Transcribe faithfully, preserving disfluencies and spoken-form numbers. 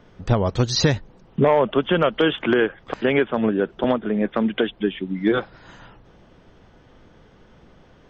Tawa Tochise? No, Tochina touched le, Lenge Samla, Tomat Linga, some touched the sugar.